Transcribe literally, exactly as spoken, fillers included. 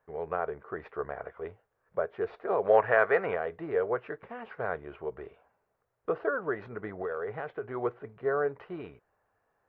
will not increase dramatically, but you still won't have any idea what your cash values will be. The third reason to be wary has to do with the guarantee.